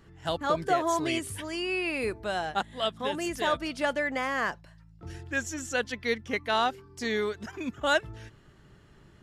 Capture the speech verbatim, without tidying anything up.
help, help them get sleep. Help the homies sleep. I love this Homies tip. Help each other nap. This is such a good kickoff to the month.